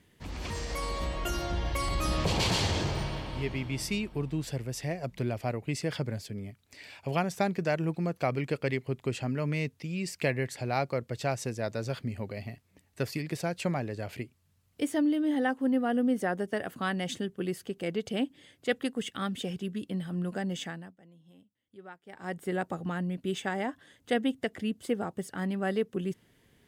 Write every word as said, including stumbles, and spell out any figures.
ये BBC Urdu service है। अब्दुल्ला फारूकी से खबरें सुनिए। अफगानिस्तान के दारुल हुकूमत काबुल के करीब खुदकुश हमलों में तीस कैडेट्स हलाक और पचास से ज़्यादा ज़ख्मी हो गए हैं। तफसील के साथ शुमाइला जाफरी। इस हमले में हलाक होने वालों में ज़्यादातर अफगान नेशनल पुलिस के कैडेट हैं, जबकि कुछ आम शहरी भी इन हमलों का निशाना बने हैं। ये वाक़या आज ज़िला पगमान में पेश आया, जब एक तकरीब से वापस आने वाले पुलिस